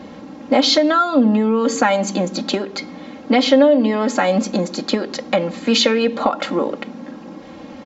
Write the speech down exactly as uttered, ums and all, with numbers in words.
National Neuroscience Institute, National Neuroscience Institute and Fishery Port Road.